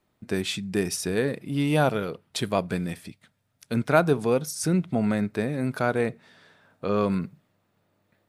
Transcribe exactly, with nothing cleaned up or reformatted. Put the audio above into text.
și dese e iară ceva benefic. Într-adevăr, sunt momente în care um,